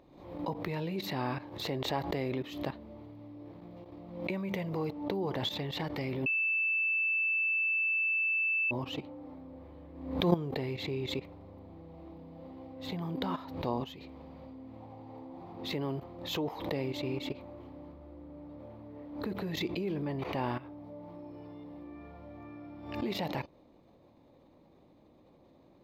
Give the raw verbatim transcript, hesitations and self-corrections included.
Oppia lisää sen säteilystä ja miten voit tuoda sen säteilyn tunteisiisi, sinun tahtoosi, sinun suhteisiisi, kykysi ilmentää, lisätä